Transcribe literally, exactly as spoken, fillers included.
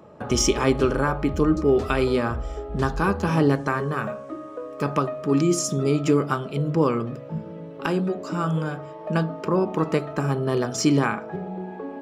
At si Idol Rapi Tulfo ay uh, nakakahalata na kapag police major ang involved ay mukhang uh, nagpro-protektahan na lang sila